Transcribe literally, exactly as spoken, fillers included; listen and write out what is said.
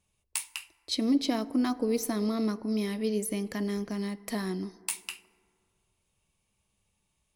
Kimu kyakuna kubisaamu amakumi abiri zenkanankana ttaano.